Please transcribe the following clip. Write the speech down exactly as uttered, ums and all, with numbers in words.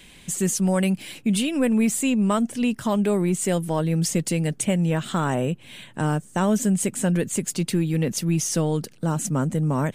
This morning, Eugene, when we see monthly condo resale volumes hitting a ten-year high, uh, one thousand six hundred sixty-two units resold last month in March,